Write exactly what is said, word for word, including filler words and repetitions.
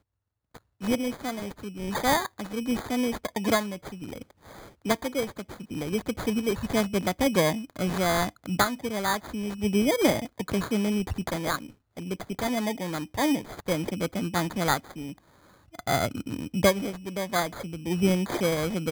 z jednej strony jest trudniejsza, a z drugiej strony jest to ogromny przywilej. Dlaczego jest to przywilej? Jest to przywilej chociażby dlatego, że banki relacji nie zbudujemy określonymi ćwiczeniami. Jakby ćwiczenia mogą nam pomóc w tym, żeby ten bank relacji um, dobrze zbudować, żeby był większy, żeby